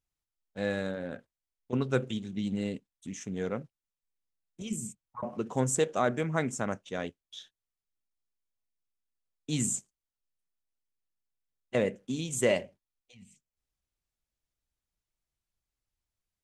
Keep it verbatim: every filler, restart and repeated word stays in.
Ee, Bunu da bildiğini düşünüyorum. İz adlı konsept albüm hangi sanatçıya aittir? İz. Evet, İz. İz.